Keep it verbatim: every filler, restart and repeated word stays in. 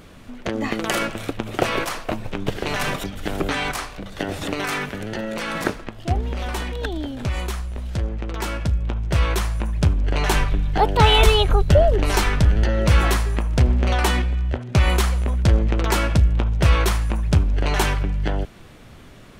O to ja nie kupić.